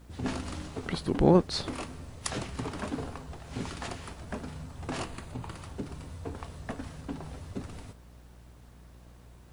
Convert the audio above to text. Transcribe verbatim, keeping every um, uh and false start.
Pistol bullets.